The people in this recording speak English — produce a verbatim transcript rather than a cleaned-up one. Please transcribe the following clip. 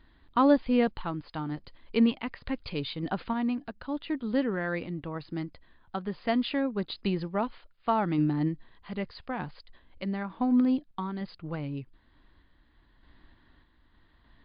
Alethea pounced on it in the expectation of finding a cultured literary endorsement of the censure which these rough farming men had expressed in their homely, honest way.